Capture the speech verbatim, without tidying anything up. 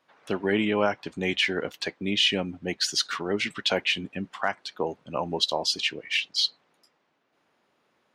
The radioactive nature of technetium makes this corrosion protection impractical in almost all situations.